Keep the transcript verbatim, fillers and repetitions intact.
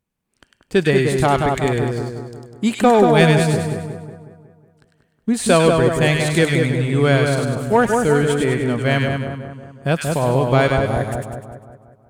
Today's topic is Eco Wednesday. We celebrate Thanksgiving in the U S on the fourth Thursday of November. That's followed by Black